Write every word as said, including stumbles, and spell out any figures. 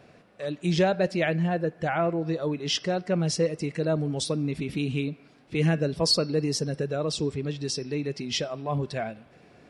الإجابة عن هذا التعارض أو الإشكال كما سيأتي كلام المصنف فيه في هذا الفصل الذي سنتدارسه في مجلس الليلة إن شاء الله تعالى.